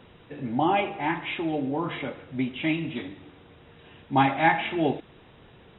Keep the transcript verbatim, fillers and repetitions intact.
that my actual worship be changing. My actual